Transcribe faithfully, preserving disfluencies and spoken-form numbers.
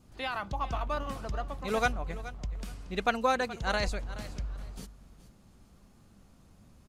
Tiar rampok apa kabar? Udah berapa? Ini lo kan? Oke. Di depan gua ada arah S W.